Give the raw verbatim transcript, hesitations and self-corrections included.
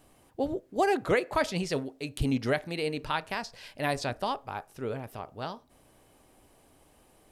Well, what a great question. He said, can you direct me to any podcast? And as I thought back through it, I thought, well,